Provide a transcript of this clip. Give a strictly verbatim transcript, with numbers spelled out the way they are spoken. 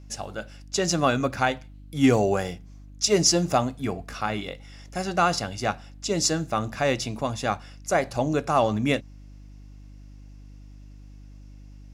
潮的健身房有没有开？有耶，健身房有开耶。但是大家想一下，健身房开的情况下，在同个大楼里面